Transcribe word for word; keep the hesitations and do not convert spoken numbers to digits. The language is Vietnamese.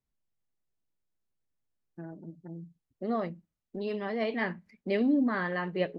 Ờ, ừ, ừ. Đúng rồi, như em nói đấy là nếu như mà làm việc